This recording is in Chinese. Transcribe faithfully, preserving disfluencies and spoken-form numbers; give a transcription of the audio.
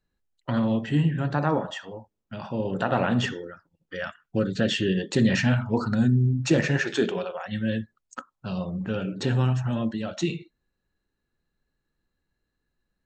嗯，我平时喜欢打打网球，然后打打篮球，然后这样，或者再去健健身。我可能健身是最多的吧，因为呃我们的健身房比较近。